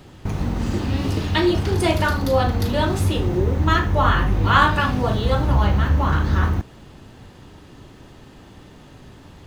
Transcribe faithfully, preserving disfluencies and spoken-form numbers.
อันนี้คุณเจกังวลเรื่องสิวมากกว่าหรือว่ากังวลเรื่องรอยมากกว่าคะ